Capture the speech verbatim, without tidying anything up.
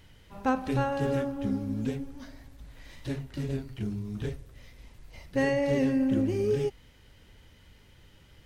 Ba-ba.